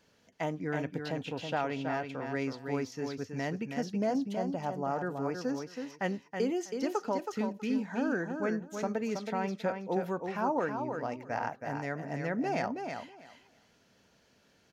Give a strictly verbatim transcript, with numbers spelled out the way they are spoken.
and you're in a potential shouting match or raised voices with men, because men tend to have louder voices, and it is difficult to be heard when somebody is trying to overpower you like that, and they're and they're male.